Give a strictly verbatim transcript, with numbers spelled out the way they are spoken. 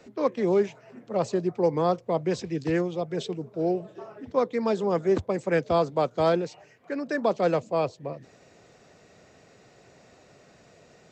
Estou aqui hoje para ser diplomático, com a bênção de Deus, a bênção do povo. Estou aqui mais uma vez para enfrentar as batalhas, porque não tem batalha fácil, Bado.